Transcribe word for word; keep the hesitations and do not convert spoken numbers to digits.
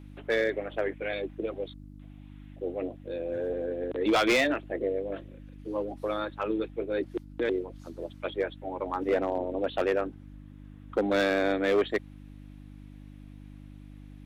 eh, con esa victoria en el Tour, pues, pues bueno, eh, iba bien hasta que, bueno, tuve algún problema de salud después de la victoria y bueno, tanto las clásicas como Romandía no, no me salieron como me, me hubiese.